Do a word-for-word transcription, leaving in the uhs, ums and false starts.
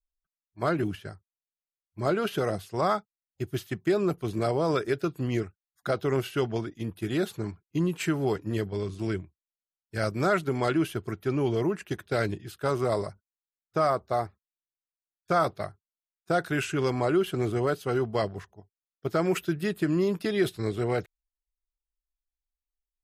Малюся. Малюся росла и постепенно познавала этот мир, в котором все было интересным и ничего не было злым. И однажды Малюся протянула ручки к Тане и сказала: «Тата, тата». Так решила Малюся называть свою бабушку, потому что детям не интересно называть